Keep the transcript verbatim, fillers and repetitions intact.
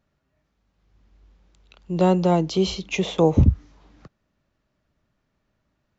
да да десять часов